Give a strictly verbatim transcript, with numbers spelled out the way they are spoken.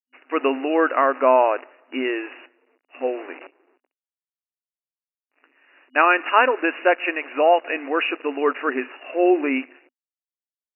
for the Lord our God is holy. Now, I entitled this section, Exalt and Worship the Lord for His Holy